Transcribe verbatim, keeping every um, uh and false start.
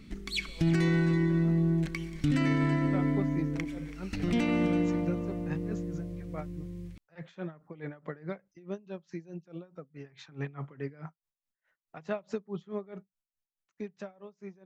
आपको सीज़न का ध्यान देना पड़ेगा। सीज़न से पहले सीज़न के बाद में एक्शन आपको लेना पड़ेगा। इवन जब सीज़न चल रहा है तब भी एक्शन लेना पड़ेगा। अच्छा आपसे पूछूँ अगर कि चारों सीज़न